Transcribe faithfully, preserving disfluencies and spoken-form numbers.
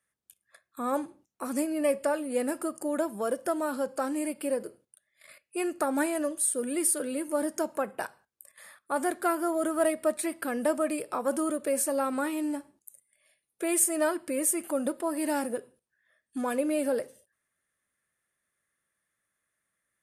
ஆம், அதை நினைத்தால் எனக்கு கூட வருத்தமாகத்தான் இருக்கிறது. என் தமையனும் சொல்லி சொல்லி வருத்தப்பட்டான். அதற்காக ஒருவரை பற்றி கண்டபடி அவதூறு பேசலாமா என்ன? பேசினால் பேசிக்கொண்டு போகிறார்கள். மணிமேகலை